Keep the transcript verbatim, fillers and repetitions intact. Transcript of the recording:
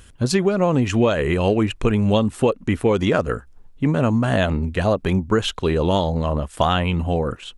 As he went on his way, always putting one foot before the other, he met a man galloping briskly along on a fine horse.